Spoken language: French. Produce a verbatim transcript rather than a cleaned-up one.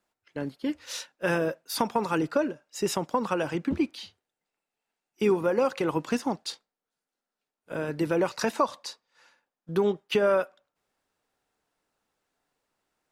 je l'ai indiqué, euh, s'en prendre à l'école, c'est s'en prendre à la République et aux valeurs qu'elle représente, euh, des valeurs très fortes. Donc, euh,